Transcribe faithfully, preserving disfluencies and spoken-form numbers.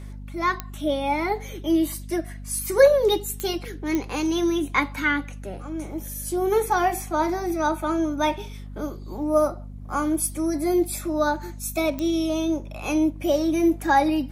Plugtail used to swing its tail when enemies attacked it. Um, Spinosaurus fossils were found by uh, um, students who were studying in paleontology.